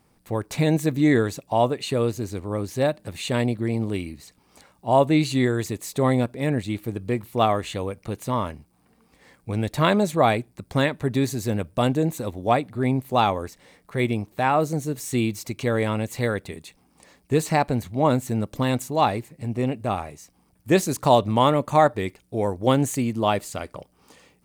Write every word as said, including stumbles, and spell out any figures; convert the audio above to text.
For tens of years, all that shows is a rosette of shiny green leaves. All these years, it's storing up energy for the big flower show it puts on. When the time is right, the plant produces an abundance of white-green flowers, creating thousands of seeds to carry on its heritage. This happens once in the plant's life, and then it dies. This is called monocarpic, or one-seed life cycle.